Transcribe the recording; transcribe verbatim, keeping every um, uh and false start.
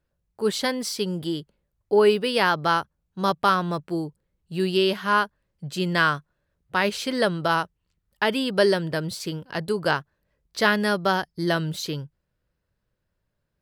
ꯀꯨꯁꯟꯁꯤꯡꯒꯤ ꯑꯣꯏꯕ ꯌꯥꯕ ꯃꯄꯥ ꯃꯄꯨ ꯌꯨꯌꯦꯍ ꯓꯤꯅ ꯄꯥꯏꯁꯤꯜꯂꯝꯕ ꯑꯔꯤꯕ ꯂꯝꯗꯝꯁꯤꯡ ꯑꯗꯨꯒ ꯆꯥꯟꯅꯕ ꯂꯝꯁꯤꯡ